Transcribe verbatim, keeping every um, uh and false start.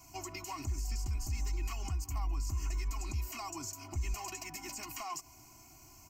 Already won consistency, then you know man's powers. And you don't need flowers when you know that you did your ten thousand.